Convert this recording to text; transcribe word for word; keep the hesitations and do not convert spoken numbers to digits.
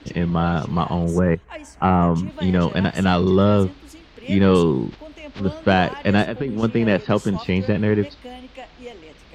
in my my own way. Um, you know, and and I love, you know, the fact, and I, I think one thing that's helping change that narrative